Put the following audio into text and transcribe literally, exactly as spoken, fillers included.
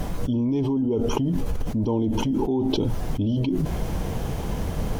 Il n'évolua plus dans les plus hautes ligues.